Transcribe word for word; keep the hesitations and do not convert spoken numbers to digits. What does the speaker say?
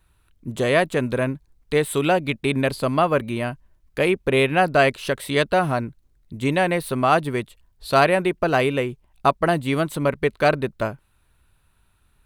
ਜਯਾ ਚੰਦਰਨ ਤੇ ਸੁਲਾਗਿੱਟੀ ਨਰਸੱਮਾ ਵਰਗੀਆਂ ਕਈ ਪ੍ਰੇਰਣਾਦਾਇਕ ਸ਼ਖ਼ਸੀਅਤਾਂ ਹਨ, ਜਿਨ੍ਹਾਂ ਨੇ ਸਮਾਜ ਵਿੱਚ ਸਾਰਿਆਂ ਦੀ ਭਲਾਈ ਲਈ ਆਪਣਾ ਜੀਵਨ ਸਮਰਪਿਤ ਕਰ ਦਿੱਤਾ।